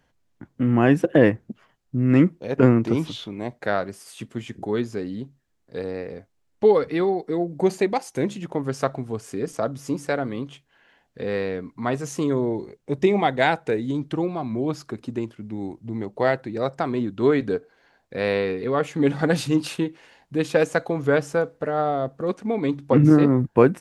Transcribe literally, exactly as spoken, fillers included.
Mas é, nem É tanto assim. tenso, né, cara? Esses tipos de coisa aí. É... Pô, eu, eu gostei bastante de conversar com você, sabe? Sinceramente. É, mas assim, eu, eu tenho uma gata e entrou uma mosca aqui dentro do, do meu quarto e ela tá meio doida. É, eu acho melhor a gente deixar essa conversa para para outro momento, pode ser? Não, pode